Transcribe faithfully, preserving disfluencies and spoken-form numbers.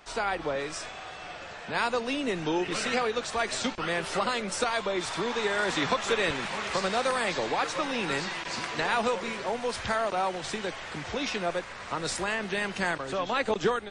Sideways. Now the lean-in move. You see how he looks like Superman flying sideways through the air as he hooks it in from another angle. Watch the lean-in. Now he'll be almost parallel. We'll see the completion of it on the Slam Jam camera. So Michael Jordan